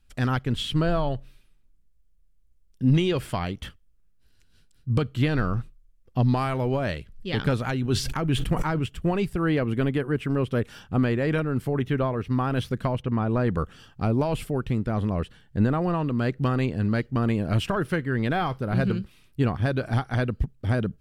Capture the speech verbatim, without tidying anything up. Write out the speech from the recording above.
and I can smell neophyte, beginner a mile away. Yeah. Because I was I was tw- I was twenty-three. I was going to get rich in real estate. I made eight hundred forty-two dollars minus the cost of my labor. I lost fourteen thousand dollars, and then I went on to make money and make money. I started figuring it out that I had mm-hmm. to, you know, had to I had to had to